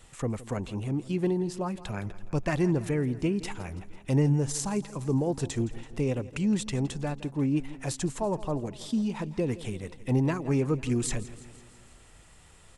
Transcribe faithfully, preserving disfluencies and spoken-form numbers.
from affronting him even in his lifetime, but that in the very daytime, and in the sight of the multitude, they had abused him to that degree as to fall upon what he had dedicated, and in that way of abuse had